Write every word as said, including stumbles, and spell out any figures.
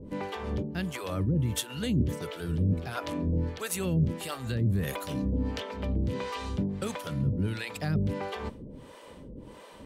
and you are ready to link the BlueLink app with your Hyundai vehicle. Open the BlueLink app